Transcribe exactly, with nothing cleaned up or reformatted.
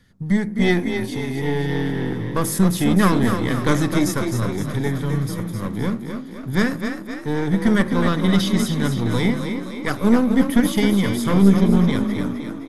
büyük bir e, basın şeyini alıyor. Yani gazeteyi satın alıyor, televizyonunu satın alıyor ve e, hükümetle olan ilişkisinden dolayı ya onun bir tür şeyini yapıyor, savunuculuğunu yapıyor.